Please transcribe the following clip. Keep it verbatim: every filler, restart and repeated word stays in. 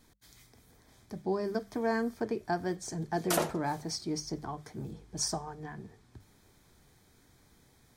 The boy looked around for the ovens and other apparatus used in alchemy, but saw none.